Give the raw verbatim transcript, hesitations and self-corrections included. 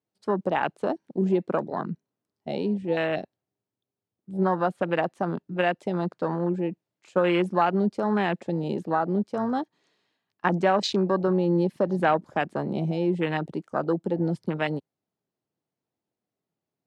Množstvo práce už je problém. Hej, že znova sa vracam, vraciame k tomu, že čo je zvládnutelné a čo nie je zvládnutelné. A ďalším bodom je nefér zaobchádzanie, hej, že napríklad uprednostňovanie